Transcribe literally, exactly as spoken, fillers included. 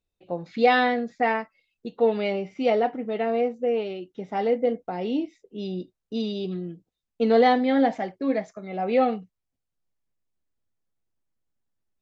confianza. Y como me decía, es la primera vez de, que sales del país y, y, y no le da miedo las alturas con el avión.